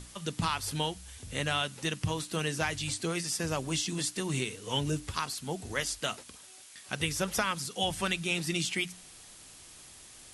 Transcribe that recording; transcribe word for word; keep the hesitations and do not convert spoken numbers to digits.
Love the Pop Smoke, and uh, did a post on his I G stories that says, "I wish you were still here. Long live Pop Smoke. Rest up." I think sometimes it's all fun and games in these streets.